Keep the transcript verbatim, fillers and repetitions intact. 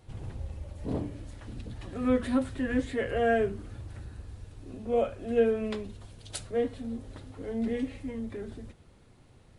I would have to look at um, what the um, recommendations of